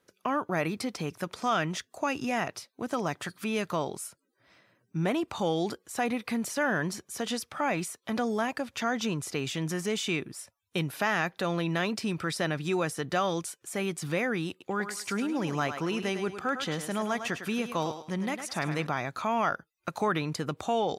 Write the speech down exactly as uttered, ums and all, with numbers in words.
aren't ready to take the plunge quite yet with electric vehicles. Many polled cited concerns such as price and a lack of charging stations as issues. In fact, only nineteen percent of U S adults say it's very or, or extremely, extremely likely they, they would purchase an electric vehicle the next time they buy a car, according to the poll.